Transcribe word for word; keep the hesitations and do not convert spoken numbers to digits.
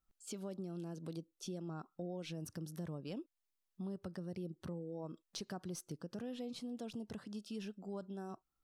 Сегодня у нас будет тема о женском здоровье. Мы поговорим про чекап-листы, которые женщины должны проходить ежегодно,